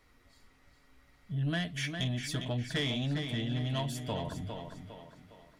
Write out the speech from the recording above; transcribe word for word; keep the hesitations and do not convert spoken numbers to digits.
Il match iniziò con Kane che eliminò Storm.